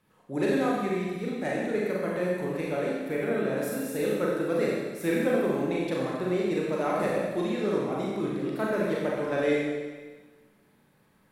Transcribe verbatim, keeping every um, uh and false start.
உலகளாவிய ரீதியில் பரிந்துரைக்கப்பட்ட கொள்கைகளை பெடரல் அரசு செயல்படுத்துவதில் சிறிதளவு முன்னேற்றம் மட்டுமே இருப்பதாக புதியதொரு மதிப்பீட்டில் கண்டறியப்பட்டுள்ளது.